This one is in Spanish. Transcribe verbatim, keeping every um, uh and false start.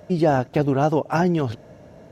ella que ha durado años